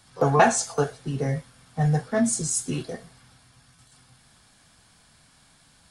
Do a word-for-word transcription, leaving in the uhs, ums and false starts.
the Westcliff Theatre and the Prince's Theatre.